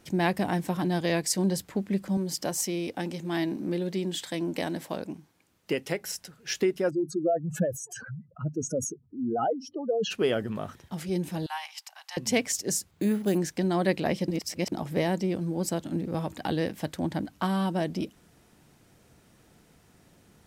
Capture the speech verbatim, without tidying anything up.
Ich merke einfach an der Reaktion des Publikums, dass sie eigentlich meinen Melodiensträngen gerne folgen. Der Text steht ja sozusagen fest. Hat es das leicht oder schwer gemacht? Auf jeden Fall leicht. Der Text ist übrigens genau der gleiche, den auch Verdi und Mozart und überhaupt alle vertont haben. Aber die